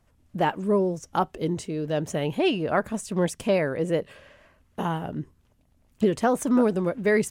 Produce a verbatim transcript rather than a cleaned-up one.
that rolls up into them saying, hey, our customers care? Is it, um, you know, tell us some more of the very